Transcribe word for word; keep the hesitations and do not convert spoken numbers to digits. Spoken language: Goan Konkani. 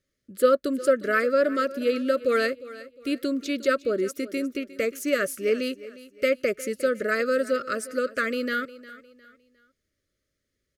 जो तुमचो ड्रायव्हर मात येयल्लो पळय ती तुमची ज्या परिस्थितीन ती टॅक्सी आसलेली ते टॅक्सीचो ड्रायव्हर जो आसलो ताणी ना